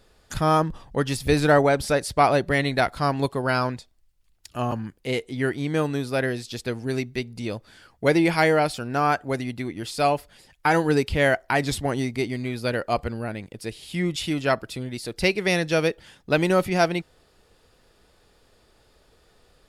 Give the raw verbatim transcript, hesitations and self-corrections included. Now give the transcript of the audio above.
com or just visit our website, spotlight branding dot com. Look around. Um, it, your email newsletter is just a really big deal. Whether you hire us or not, whether you do it yourself, I don't really care. I just want you to get your newsletter up and running. It's a huge, huge opportunity. So take advantage of it. Let me know if you have any